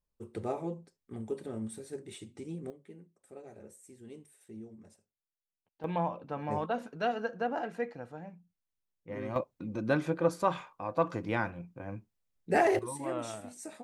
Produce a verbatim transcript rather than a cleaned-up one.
كنت بقعد من كتر ما المسلسل بيشدني ممكن اتفرج على بس سيزونين في يوم مثلا. طب ما هو طب ما هو ده ف- ده ده, ده بقى الفكرة، فاهم؟ يعني امم. هو ده, ده الفكرة الصح اعتقد، يعني فاهم. لا، هي بص، هو هي مش في صح